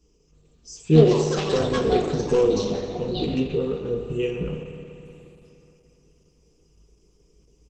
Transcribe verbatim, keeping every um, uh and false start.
Spheres primarily composed of either a piano.